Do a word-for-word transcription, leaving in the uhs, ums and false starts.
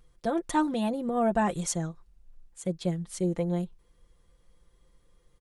"Don't tell me any more about yourself," said Jem soothingly.